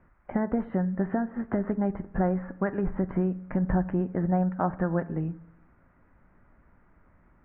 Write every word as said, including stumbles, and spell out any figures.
In addition, the census-designated place, Whitley City, Kentucky, is named after Whitley.